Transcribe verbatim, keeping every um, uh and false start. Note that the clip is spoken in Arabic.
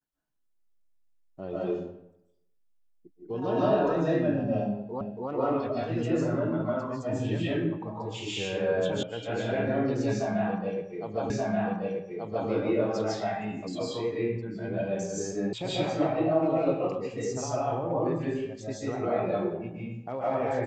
ايوه. والله والله انا انا دايما دايما و- وانا وانا بقول لك يعني صغير زمان زمان لما لما كنت كنت بنزل بنزل الجيم الجيم ما ما كنتش كنتش آه، ما آه، كنتش كنتش شغال قوي شغال قوي بسمع بسمع اغاني وكده، افضل بسمع اغاني وكده، افضل افضل ايه ايه افضل افضل اسمع اسمع ايه اصوات اصوات ايه ايه بدون بدون اغاني، اغاني. بس بس مش عارف مش عارف ليه، اول ما بدات لقيت لقيت الصراحه الصراحه الحوار الحوار بيفرق في بيفرق في نفسيه نفسيه الواحد الواحد قوي قوي. يعني. اول اول حاجه حاجه